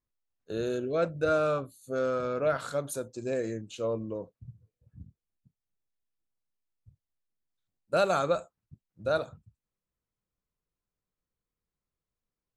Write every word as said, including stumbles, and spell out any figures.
الواد ده في رايح خمسة ابتدائي إن شاء الله. دلع بقى، دلع.